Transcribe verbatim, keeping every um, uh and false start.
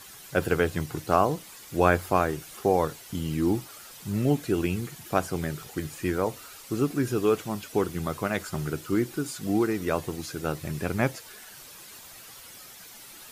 através de um portal Wi-Fi for E U multilink facilmente reconhecível. Os utilizadores vão dispor de uma conexão gratuita, segura e de alta velocidade à internet,